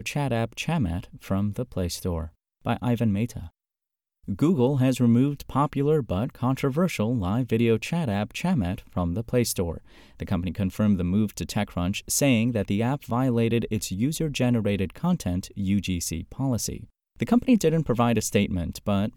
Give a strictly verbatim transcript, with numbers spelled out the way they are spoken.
chat app Chamat from the Play Store by Ivan Mehta. Google has removed popular but controversial live video chat app Chamat from the Play Store. The company confirmed the move to TechCrunch, saying that the app violated its user-generated content U G C policy. The company didn't provide a statement, but